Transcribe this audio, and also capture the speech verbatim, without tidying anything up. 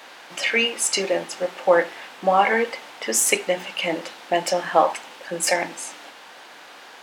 Three students report moderate to significant mental health concerns.